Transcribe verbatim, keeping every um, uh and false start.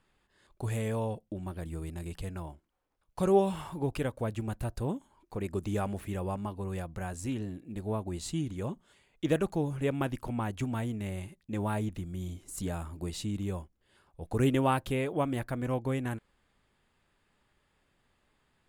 kuheo umagario wina gikeno. Korwo gukira kwa Jumatatu kuri nguthi ya mubira wa maguru ya Brazil ni gwa gwicirio, ithanduku ria mathiko ma Jumaine ni wa ithimi cia gwicirio. Ukuru-ini wake wa miaka mirongo ina